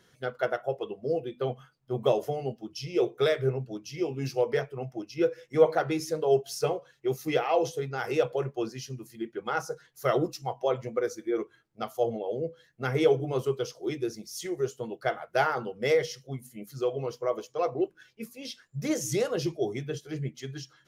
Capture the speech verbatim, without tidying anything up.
na época da Copa do Mundo, então o Galvão não podia, o Kleber não podia, o Luiz Roberto não podia, eu acabei sendo a opção, eu fui à Áustria e narrei a pole position do Felipe Massa, foi a última pole de um brasileiro na Fórmula um, narrei algumas outras corridas em Silverstone, no Canadá, no México, enfim, fiz algumas provas pela Globo e fiz dezenas de corridas transmitidas